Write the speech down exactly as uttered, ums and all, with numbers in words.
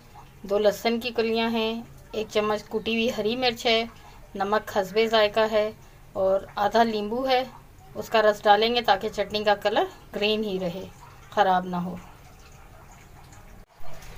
दो लहसुन की कलियां हैं, एक चम्मच कुटी हुई हरी मिर्च है, नमक हस्बे जायका है और आधा नींबू है। उसका रस डालेंगे ताकि चटनी का कलर ग्रीन ही रहे, ख़राब ना हो।